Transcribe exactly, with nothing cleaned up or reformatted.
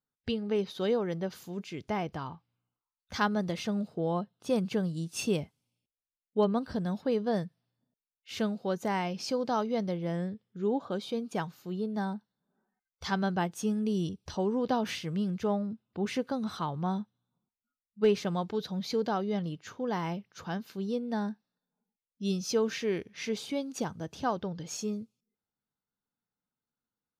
并为所有人的福祉代祷。他们的生活见证一切。我们可能会问，生活在修道院的人如何宣讲福音呢？他们把精力投入到使命中，不是更好吗？为什么不从修道院里出来传福音呢？隐修士是宣讲的跳动的心。